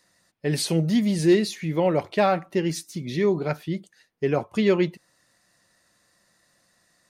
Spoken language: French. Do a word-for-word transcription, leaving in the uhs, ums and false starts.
Elles sont divisées suivant leurs caractéristiques géographiques et leurs priorités.